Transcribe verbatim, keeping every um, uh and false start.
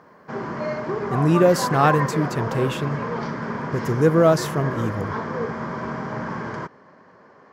And lead us not into temptation, but deliver us from evil.